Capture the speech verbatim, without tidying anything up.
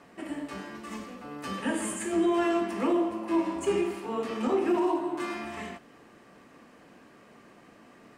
Расцелую трубку телефонную.